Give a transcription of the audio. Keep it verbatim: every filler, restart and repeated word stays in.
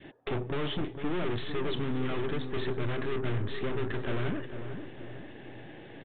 que posi fi a les seves maniobres de separar el valencià del català?